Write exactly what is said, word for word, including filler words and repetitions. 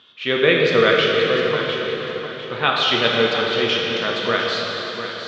She obeyed his directions very quickly. Perhaps she had no temptation to transgress.